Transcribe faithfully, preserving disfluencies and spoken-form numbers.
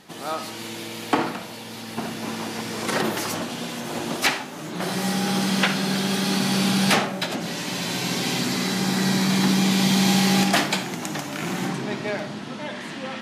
Ja. Take care.